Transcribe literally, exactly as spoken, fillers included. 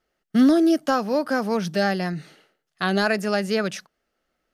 Но не того, кого ждали. Она родила девочку.